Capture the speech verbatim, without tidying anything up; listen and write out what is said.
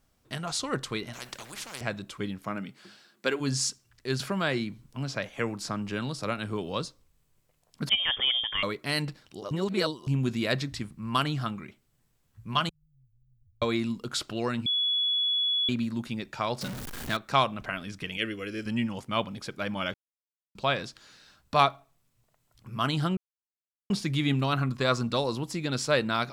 And I saw a tweet, and I, I wish I had the tweet in front of me, but it was it was from a, I'm going to say Herald Sun journalist. I don't know who it was. It's, and he'll be him with the adjective money hungry. Money exploring, maybe looking at Carlton. Now, Carlton apparently is getting everybody. They're the new North Melbourne, except they might have players. But money hungry wants to give him nine hundred thousand dollars. What's he going to say? Nah,